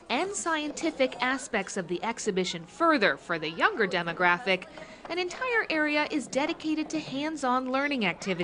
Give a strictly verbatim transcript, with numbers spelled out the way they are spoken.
and scientific aspects of the exhibition further for the younger demographic, an entire area is dedicated to hands-on learning activities.